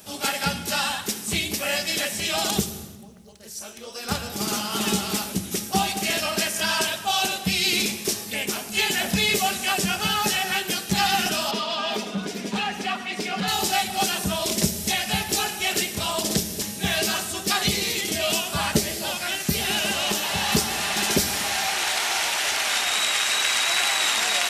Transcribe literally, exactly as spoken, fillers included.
Tu garganta sin predilección, cuando te salió del alma. Hoy quiero rezar por ti, que mantienes vivo el carnaval el año entero. A ese aficionado del corazón, que de cualquier rincón me da su cariño para que toque el cielo.